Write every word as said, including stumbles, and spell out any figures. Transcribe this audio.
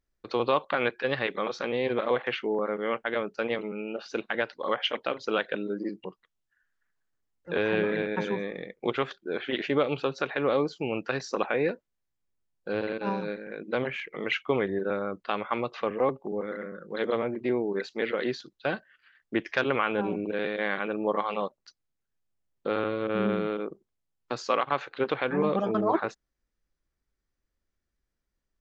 كنت متوقع إن التاني هيبقى مثلا إيه، يبقى وحش وبيعمل حاجة من تانية من نفس الحاجة تبقى وحشة وبتاع، بس لا كان لذيذ برضه. طب حلو أوي هشوف. أه وشفت في في بقى مسلسل حلو أوي اسمه منتهي الصلاحية. اه. أه ده مش مش كوميدي، ده بتاع محمد فراج و- وهبة مجدي وياسمين رئيس وبتاع. بيتكلم عن اه. ال- عن المراهنات. امم. أه فالصراحة فكرته عن حلوة المراهنات. وحس.